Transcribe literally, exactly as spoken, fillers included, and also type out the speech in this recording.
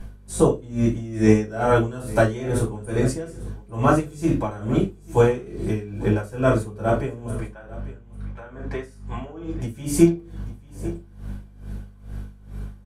So, y, y de dar algunos talleres o conferencias, lo más difícil para mí fue el, el hacer la risoterapia en un hospital. Realmente es muy difícil, difícil